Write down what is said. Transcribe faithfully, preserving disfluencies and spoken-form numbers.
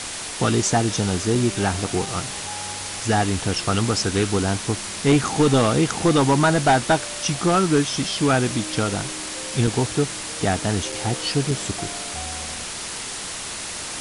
بالای سر جنازه یک رحل قرآن. زرین تاج خانم با صدای بلند گفت ای خدا ای خدا با من بدبخت چیکار داشتی شوهر بیچاره‌ام. اینو گفت و گردنش کج شد و سکوت.